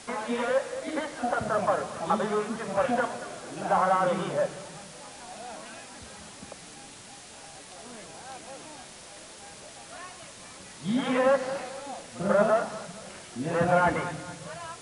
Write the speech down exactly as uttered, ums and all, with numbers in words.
इस सत्र पर अभी उनकी परचम लहरा रही है। ब्रदर्स